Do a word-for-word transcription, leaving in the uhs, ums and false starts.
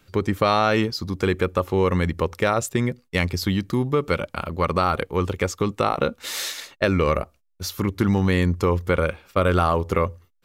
Spotify, su tutte le piattaforme di podcasting e anche su YouTube per guardare oltre che ascoltare. E allora sfrutto il momento per fare l'outro.